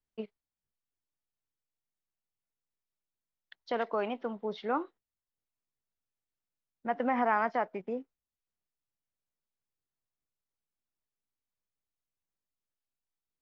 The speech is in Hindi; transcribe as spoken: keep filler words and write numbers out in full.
चलो कोई नहीं, तुम पूछ लो। मैं तुम्हें हराना चाहती थी।